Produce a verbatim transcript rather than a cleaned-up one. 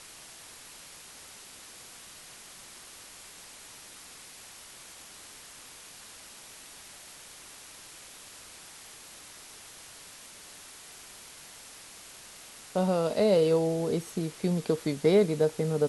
Aham, é, eu, esse filme que eu fui ver ali da Fernanda